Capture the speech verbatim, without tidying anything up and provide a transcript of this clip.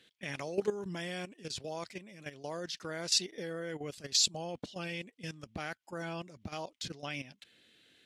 An older man is walking in a large grassy area with a small plane in the background about to land.